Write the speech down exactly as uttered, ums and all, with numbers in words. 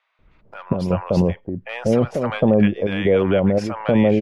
Nem rossz, nem rossz. Én szereztem egy, egy ideig, emlékszem, mert